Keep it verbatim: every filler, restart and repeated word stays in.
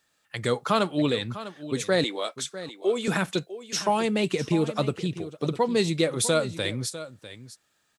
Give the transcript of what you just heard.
and go kind of all in, kind of all which in, rarely works, which rarely works. Or you have to you try and make it appeal to other people. But the problem is you get with certain things, certain things